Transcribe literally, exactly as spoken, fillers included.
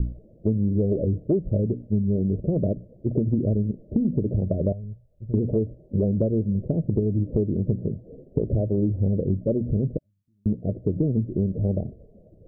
when you roll a force head when you're in this combat, it's going to be adding two to the combat value, which is of course one better than the class ability for the infantry. So cavalry have a better chance of doing extra damage in combat.